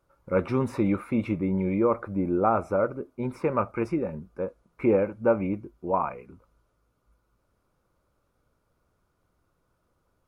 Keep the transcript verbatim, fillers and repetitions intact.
Raggiunse gli uffici di New York di Lazard insieme al presidente Pierre David-Weill.